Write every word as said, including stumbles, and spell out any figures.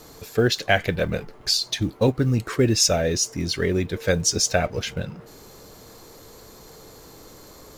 the first academics to openly criticize the Israeli defense establishment.